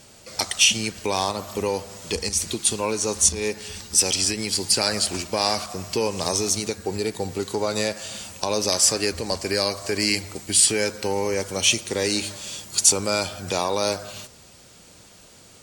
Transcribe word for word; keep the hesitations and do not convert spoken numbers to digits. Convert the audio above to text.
akční plán pro deinstitucionalizaci zařízení v sociálních službách. Tento název zní tak poměrně komplikovaně, ale v zásadě je to materiál, který popisuje to, jak v našich krajích chceme dále